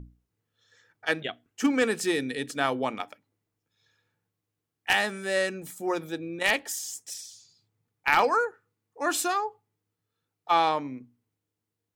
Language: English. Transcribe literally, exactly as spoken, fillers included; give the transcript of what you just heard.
And yep. two minutes in, it's now one nothing. And then for the next hour or so, um,